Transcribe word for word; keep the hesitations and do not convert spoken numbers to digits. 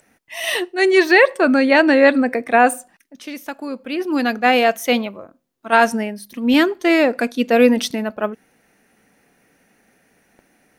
Ну, не жертва, но я, наверно, как раз через такую призму иногда и оцениваю разные инструменты, какие-то рыночные направле